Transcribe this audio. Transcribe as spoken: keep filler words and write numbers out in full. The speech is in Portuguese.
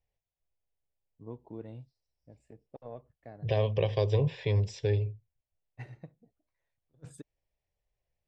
Loucura, hein? Ia ser top, cara. Dava pra fazer um filme disso aí.